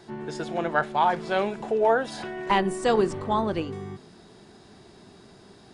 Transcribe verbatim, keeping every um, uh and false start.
This is one of our five zone cores. And so is quality.